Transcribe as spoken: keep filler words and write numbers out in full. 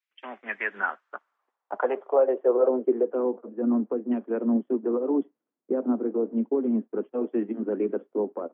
Почему мне об'єднатися? А калі склаліся варункі для того, каб Зянон Пазняк вярнуўся ў Беларусь, я б, напрыклад, ніколі не спрачаўся з ім за лідарства ў партыі.